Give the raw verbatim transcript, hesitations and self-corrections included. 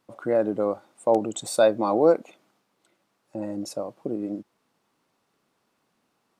I've created a folder to save my work, and so I'll put it in